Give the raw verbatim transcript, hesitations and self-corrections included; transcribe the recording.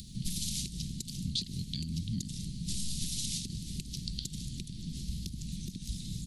Should look down in here.